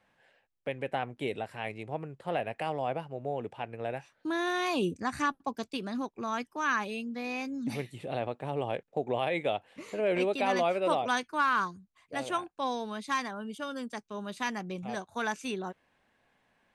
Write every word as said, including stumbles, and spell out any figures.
เป็นไปตามเกรดราคาจริงๆเพราะมันเท่าไหร่นะเก้าร้อยป่ะโมโม่หรือพันหนึ่งแล้วนะ ไม่ราคาปกติมันหกร้อยกว่าเองเบน มันกินอะไรวะเก้าร้อยหกร้อยอีกเหรอถ้าทำไมนึกว่าเก้าไปกินอะไรหกร้อยไปตลอดร้อยกว่าแล้วช่วงเออโปรโมชั่นอ่ะมันมีช่วงหนึ่งจัดโปรโมชั่นอ่ะเบนเหลือคครับนละสี่ร้อย